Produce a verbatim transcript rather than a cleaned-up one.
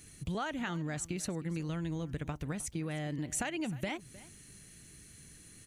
Bloodhound Rescue. So we're going to be learning a little bit about the rescue and an exciting event